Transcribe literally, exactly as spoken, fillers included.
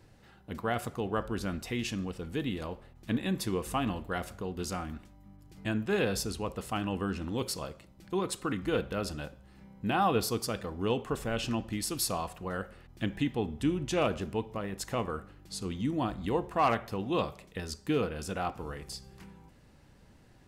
a graphical representation with a video, and into a final graphical design. And this is what the final version looks like. It looks pretty good, doesn't it? Now this looks like a real professional piece of software, and people do judge a book by its cover, so you want your product to look as good as it operates.